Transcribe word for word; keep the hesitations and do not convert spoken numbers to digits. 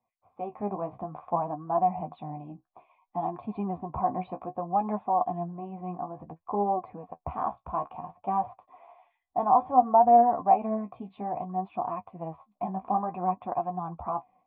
Sacred Wisdom for the Motherhood Journey. And I'm teaching this in partnership with the wonderful and amazing Elizabeth Gould, who is a past podcast guest, and also a mother, writer, teacher, and menstrual activist, and the former director of a nonprofit